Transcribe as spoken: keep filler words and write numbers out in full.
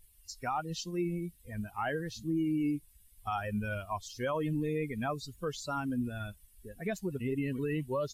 Scottish League and the Irish League uh, and the Australian League, and that was the first time in the, I guess what the Canadian League was